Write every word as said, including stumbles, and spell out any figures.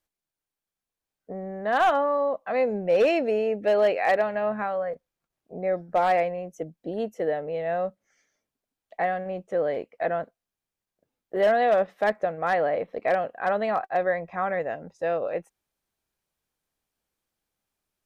No, I mean, maybe, but like, I don't know how like nearby I need to be to them, you know? I don't need to like, I don't, they don't have an effect on my life. Like, I don't, I don't think I'll ever encounter them. So it's